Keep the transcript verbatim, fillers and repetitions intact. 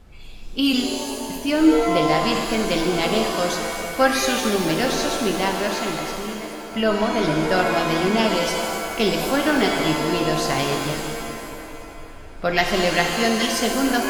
Y la acción de la Virgen de Linarejos por sus numerosos milagros en las minas de plomo del entorno de Linares que le fueron atribuidos a ella. Por la celebración del segundo